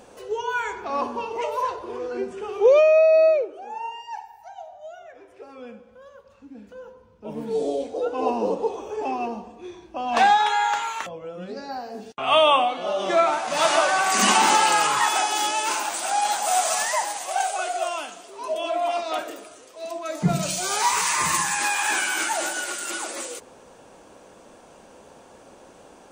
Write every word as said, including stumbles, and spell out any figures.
Warm! Oh, it's coming! Woo! It's so warm! It's coming. Okay. Oh. Oh. Oh. Oh. Oh, really? Yes. Oh, oh. God! Oh, my God! Oh, my God! Oh, my God!